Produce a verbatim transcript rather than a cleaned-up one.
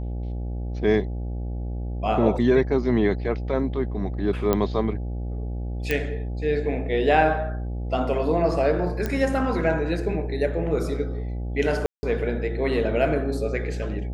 Sí, Va, como ok. que ya dejas de migajear tanto y como que ya te da más hambre. Sí, sí, es como que ya, tanto los dos no lo sabemos. Es que ya estamos grandes, ya es como que ya podemos decir bien las cosas de frente, que oye, la verdad me gusta, hay que salir.